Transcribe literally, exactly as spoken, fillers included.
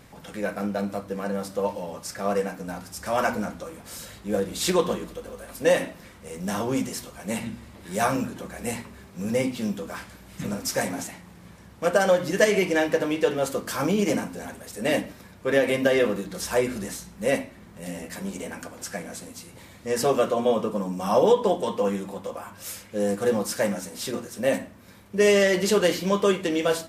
時がだんだん経ってまいりますと使われなくなる、使わなくなるといういわゆる死後ということでございますね。えー、ナウイですとかね、ヤングとかね、胸キュンとかそんなの使いません。またあの時代劇なんかでも見ておりますと紙入れなんてのがありましてね、これは現代用語でいうと財布ですね。えー、紙入れなんかも使いませんし、えー、そうかと思うとこの真男という言葉、えー、これも使いません。死語ですね。で辞書で紐解いてみます